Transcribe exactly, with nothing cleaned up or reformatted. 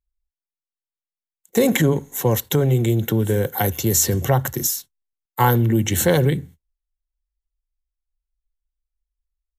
Thank you for tuning into the I T S M practice. I'm Luigi Ferri.